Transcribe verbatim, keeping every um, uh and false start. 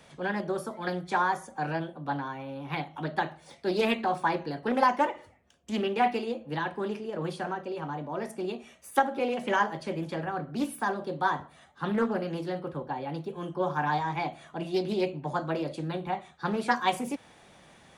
उन्होंने दो सौ उनचास रन बनाए हैं अब तक। तो ये है टॉप फाइव प्लेयर। कुल मिलाकर टीम इंडिया के लिए, विराट कोहली के लिए, रोहित शर्मा के लिए, हमारे बॉलर्स के लिए, सबके लिए फिलहाल अच्छे दिन चल रहे हैं और बीस सालों के बाद हम लोगों ने न्यूजीलैंड को ठोका, यानी कि उनको हराया है और ये भी एक बहुत बड़ी अचीवमेंट है। हमेशा आईसीसी